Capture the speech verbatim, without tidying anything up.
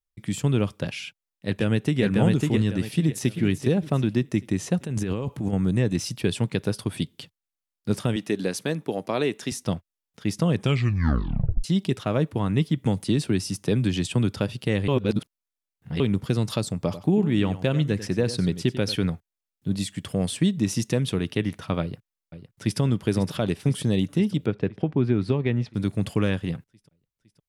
l'exécution de leurs tâches. Elle permet également Elle permet de fournir des filets de sécurité afin de détecter certaines erreurs pouvant mener à des situations catastrophiques. Notre invité de la semaine pour en parler est Tristan. Tristan est ingénieur et travaille pour un équipementier sur les systèmes de gestion de trafic aérien. Il nous présentera son parcours, lui ayant permis d'accéder à ce métier passionnant. Nous discuterons ensuite des systèmes sur lesquels il travaille. Tristan nous présentera les fonctionnalités qui peuvent être proposées aux organismes de contrôle aérien.